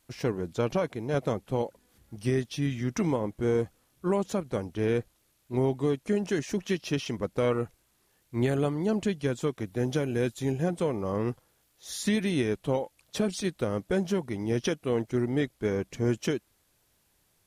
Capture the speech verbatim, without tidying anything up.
sherwe jataki netan to gechi yutuman pe lotsap dande ngogo kyonje shukje cheshin batar nyalam nyamte gyazo ke denja le jin lenzo nang Syria to chapsi tan penjo ke nyeche ton kurmik pe theche